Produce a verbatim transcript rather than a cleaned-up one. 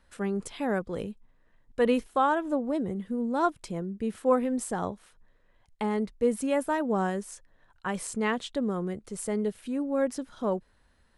suffering terribly, but he thought of the women who loved him before himself, and, busy as I was, I snatched a moment to send a few words of hope